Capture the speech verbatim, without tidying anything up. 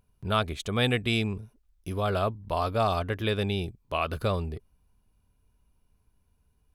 నాకిష్టమైన టీం ఇవాళ్ళ బాగా ఆడట్లేదని బాధగా ఉంది.